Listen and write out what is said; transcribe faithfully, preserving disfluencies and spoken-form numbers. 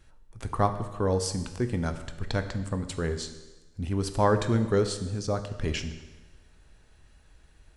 But the crop of curls seemed thick enough to protect him from its rays, and he was far too engrossed in his occupation.